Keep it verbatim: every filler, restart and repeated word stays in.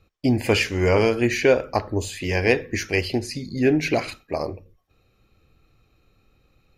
In verschwörerischer Atmosphäre besprechen sie ihren Schlachtplan.